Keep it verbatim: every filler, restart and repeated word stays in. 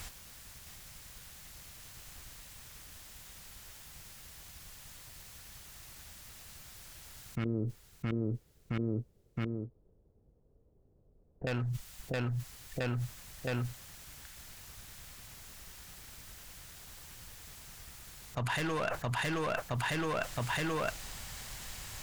مم. مم. مم. مم. حلو. حلو. حلو. حلو. طب حلو طب حلو طب حلو طب حلو